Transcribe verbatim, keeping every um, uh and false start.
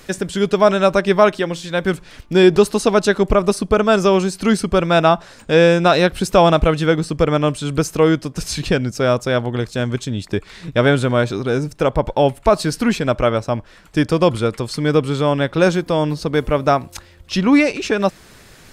Jestem przygotowany na takie walki, ja muszę się najpierw y, dostosować jako, prawda, Superman, założyć strój Supermana, y, na, jak przystało na prawdziwego Supermana, no przecież bez stroju to te trzykieny, co ja, co ja w ogóle chciałem wyczynić, ty. Ja wiem, że moja siostra jest w trapa... O, patrzcie, strój się naprawia sam, ty, to dobrze, to w sumie dobrze, że on jak leży, to on sobie, prawda, chilluje i się na...